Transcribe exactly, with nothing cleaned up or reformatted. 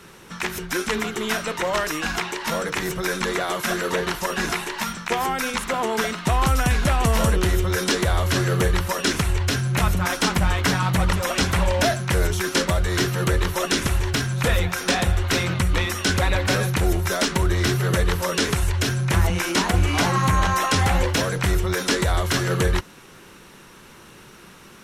You can meet me at the party. All the people in the house, are you ready for this? Party's going all night long. All the people in the house, are you ready for this? Cut I, cut I, can't cut you in two. Hey, girl, shake your body if you're ready for this. Shake that thing, miss. Can I just move that booty if you're ready for this? Aye, aye, aye. All the people in the house, are you ready?